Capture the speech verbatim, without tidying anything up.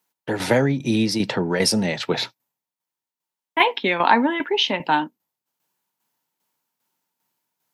they're very easy to resonate with. Thank you. I really appreciate that.